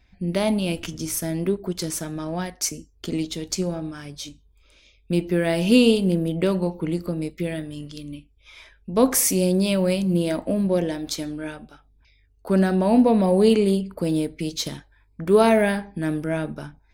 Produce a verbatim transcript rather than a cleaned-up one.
ndani ya kijisanduku cha samawati kilichotiwa maji. Mipira hii ni midogo kuliko mipira mingine. Boksi yenyewe ni ya umbo la mchemraba. Kuna maumbo mawili kwenye picha, duara na mraba.